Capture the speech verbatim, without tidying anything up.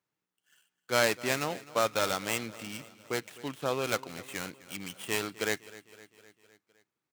Gaetano Badalamenti fue expulsado de la comisión y Michel Greco